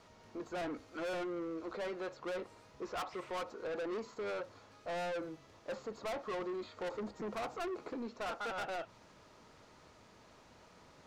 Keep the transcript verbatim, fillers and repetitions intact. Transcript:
Mit seinem, ähm, okay, that's great. Ist ab sofort äh, der nächste ähm, S C zwei Pro, den ich vor fünfzehn Parts angekündigt habe.